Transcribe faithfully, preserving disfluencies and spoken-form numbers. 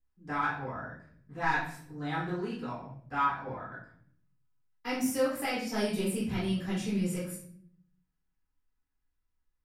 dot org. That's lambda legal dot org. I'm so excited to tell you JCPenney and country music's